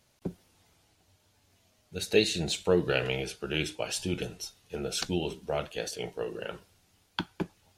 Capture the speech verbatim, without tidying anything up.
The station's programming is produced by students in the school's broadcasting program.